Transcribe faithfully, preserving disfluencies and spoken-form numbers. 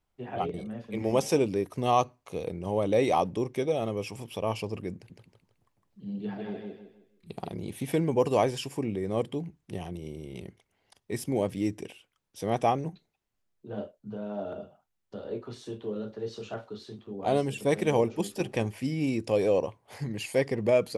دي حقيقة يعني مية في المية. الممثل اللي يقنعك ان هو لايق على الدور كده، انا بشوفه بصراحة شاطر جدا. مم، دي حقيقة. يعني في فيلم برضو عايز اشوفه ليوناردو، يعني اسمه افييتر، سمعت عنه؟ لا ده ده ايه قصته؟ ولا انت لسه مش عارف قصته انا وعايز مش تشوفه فاكر، يعني هو ولا البوستر شوفه؟ كان فيه طيارة مش فاكر بقى